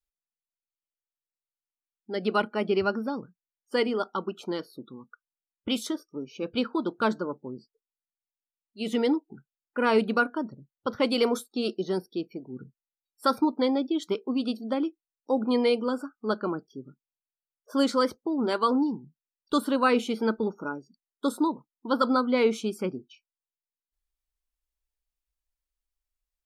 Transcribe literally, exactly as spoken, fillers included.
На дебаркадере вокзала царила обычная сутолока, предшествующая приходу каждого поезда. Ежеминутно к краю дебаркадера подходили мужские и женские фигуры, со смутной надеждой увидеть вдали огненные глаза локомотива. Слышалось полное волнение, то срывающееся на полуфразе, то снова возобновляющаяся речь.